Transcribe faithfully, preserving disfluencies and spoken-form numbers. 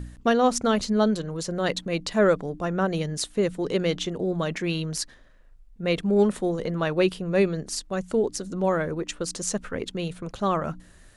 My last night in London was a night made terrible by Mannion's fearful image in all my dreams, made mournful in my waking moments by thoughts of the morrow which was to separate me from Clara.